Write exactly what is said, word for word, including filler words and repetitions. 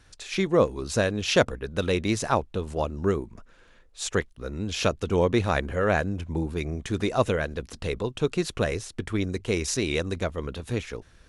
She rose and shepherded the ladies out of one room. Strickland shut the door behind her and, moving to the other end of the table, took his place between the K C and the government official.